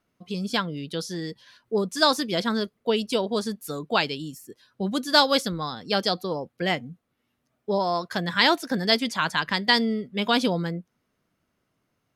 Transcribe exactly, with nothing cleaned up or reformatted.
偏向于就是我知道是比较像是归咎或是责怪的意思，我不知道为什么要叫做 blame， 我可能还要可能再去查查看，但没关系，我们